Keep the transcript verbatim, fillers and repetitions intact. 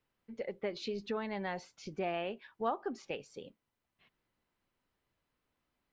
that she's joining us today. Welcome, Stacy.